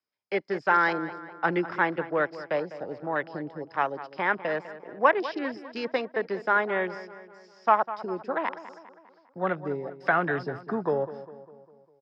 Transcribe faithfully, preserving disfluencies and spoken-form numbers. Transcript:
It designed a new kind of workspace that was more akin to a college campus. What issues do you think the designers sought to address? One of the founders of Google